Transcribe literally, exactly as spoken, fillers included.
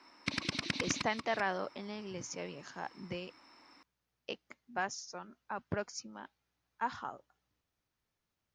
Está enterrado en la iglesia vieja de Edgbaston, próxima a Hull.